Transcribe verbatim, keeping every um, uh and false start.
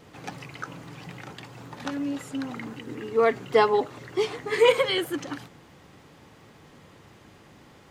Yummy smell. You are the devil. It is the devil.